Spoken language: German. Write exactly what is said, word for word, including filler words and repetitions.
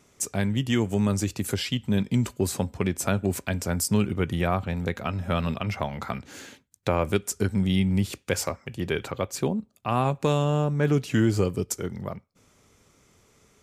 ein Video, wo man sich die verschiedenen Intros vom Polizeiruf eins eins null über die Jahre hinweg anhören und anschauen kann. Da wird's irgendwie nicht besser mit jeder Iteration, aber melodiöser wird's irgendwann.